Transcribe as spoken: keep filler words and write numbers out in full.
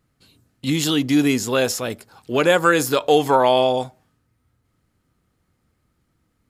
usually do these lists, like whatever is the overall